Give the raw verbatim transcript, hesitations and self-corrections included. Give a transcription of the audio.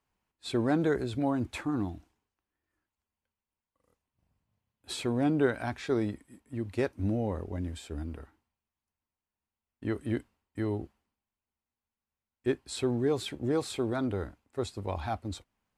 Surrender is more internal. Surrender, actually, you get more when you surrender. You, you, you, it's a real, real surrender, first of all, happens